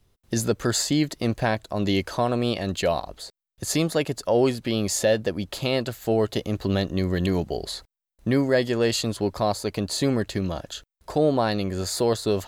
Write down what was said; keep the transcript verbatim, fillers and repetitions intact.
is the perceived impact on the economy and jobs. It seems like it's always being said that we can't afford to implement new renewables. New regulations will cost the consumer too much. Coal mining is a source of